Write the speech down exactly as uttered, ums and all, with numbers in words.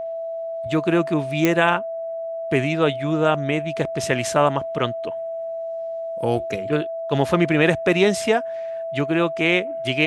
yo creo que hubiera pedido ayuda médica especializada más pronto. Ok. Yo, como fue mi primera experiencia, yo creo que llegué